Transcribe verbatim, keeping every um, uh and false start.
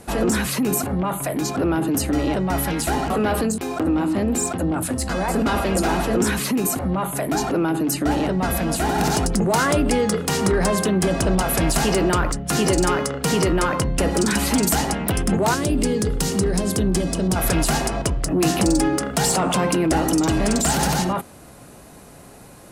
The muffins. Muffins. The muffins for me. The muffins for me. The muffins. The muffins. The muffins. Correct. The muffins. Muffins. Muffins. Muffins. The muffins for me. The muffins for me. Why did your husband get the muffins? He did not. He did not. He did not get the muffins. Why did your husband get the muffins? We can stop talking about the muffins. Muff